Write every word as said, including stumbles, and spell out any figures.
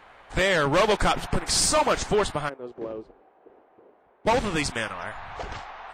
There, RoboCop's putting so much force behind those blows. Both of these men are.